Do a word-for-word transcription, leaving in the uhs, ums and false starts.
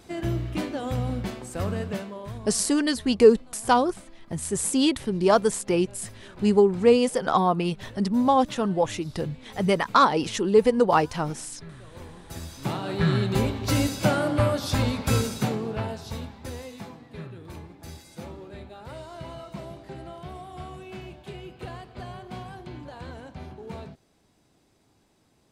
As soon as we go south and secede from the other states, we will raise an army and march on Washington, and then I shall live in the White House.